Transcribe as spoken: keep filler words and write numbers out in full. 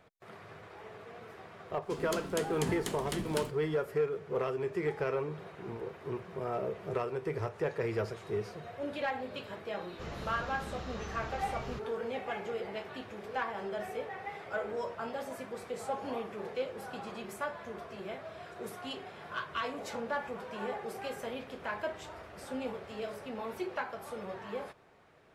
आपको क्या लगता है कि उनकी स्वाभाविक मौत हुई या फिर राजनीति के कारण राजनीतिक हत्या कही जा सकती है इससे? उनकी राजनीतिक हत्या हुई। बार बार स्वप्न दिखाकर स्वप्न तोड़ने पर जो एक व्यक्ति टूटता है अंदर से, और वो अंदर से सिर्फ उसके स्वप्न नहीं टूटते, उसकी जिजीविसा टूटती है, उसकी आयु क्षमता टूटती है, उसके शरीर की ताकत शून्य होती है, उसकी मानसिक ताकत शून्य होती है।